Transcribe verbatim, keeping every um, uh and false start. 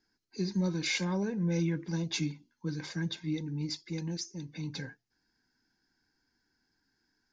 His mother Charlotte Mayer-Blanchy was a French-Vietnamese pianist and painter.